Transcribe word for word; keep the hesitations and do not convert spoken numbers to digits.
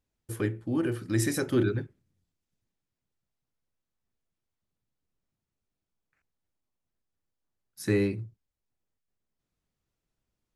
Foi pura? Licenciatura, né? Sei.